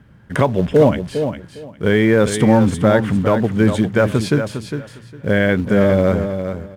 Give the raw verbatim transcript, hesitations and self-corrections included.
a couple points. They uh, stormed back from double-digit deficits, and uh,